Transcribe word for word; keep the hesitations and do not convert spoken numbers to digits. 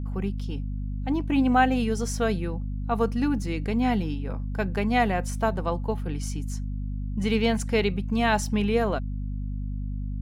у реки. Они принимали ее за свою, а вот люди гоняли ее, как гоняли от стада волков и лисиц. Деревенская ребятня осмелела